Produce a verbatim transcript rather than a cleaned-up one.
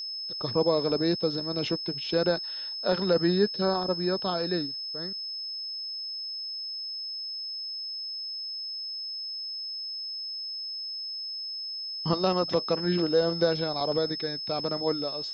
الكهرباء اغلبيتها زي ما انا شفت في الشارع، اغلبيتها عربيات عائليه، فاهم. والله ما تفكرنيش بالايام دي، عشان العربيه دي كانت تعبانه مولة اصلا.